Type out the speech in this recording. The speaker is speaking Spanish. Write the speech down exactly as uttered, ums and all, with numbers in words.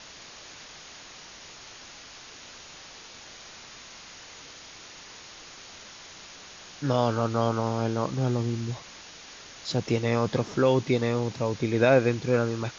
No, no, no, no es lo, no es lo mismo. O sea, tiene otro flow, tiene otras utilidades dentro de la misma